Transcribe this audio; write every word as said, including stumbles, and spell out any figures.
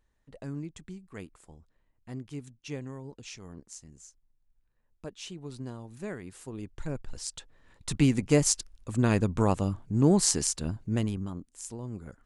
and only to be grateful and give general assurances. But she was now very fully purposed to be the guest of neither brother nor sister many months longer.